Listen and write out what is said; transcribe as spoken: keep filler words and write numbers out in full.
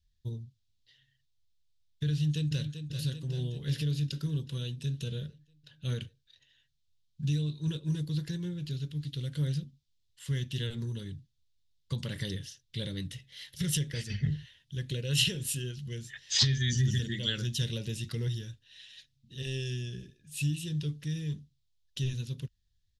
o- pero es intentar, o sea, como es que no siento que uno pueda intentar, a, a ver, digamos, una, una cosa que me metió hace poquito a la cabeza fue tirarme un avión, con paracaídas, claramente, por si acaso, la aclaración, sí, después, Sí, sí, sí, después sí, sí, terminamos claro. en charlas de psicología. Eh, sí, siento que, que esas oportunidades.